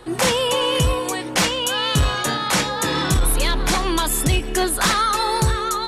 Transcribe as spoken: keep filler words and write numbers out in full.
See, I put my sneakers on.